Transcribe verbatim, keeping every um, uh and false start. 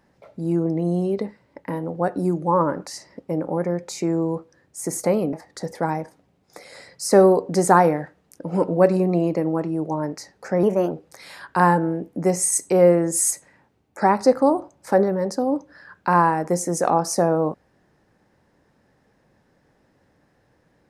you need and what you want in order to sustain, to thrive. So desire, what do you need and what do you want? Craving, um, this is practical, fundamental. Uh, this is also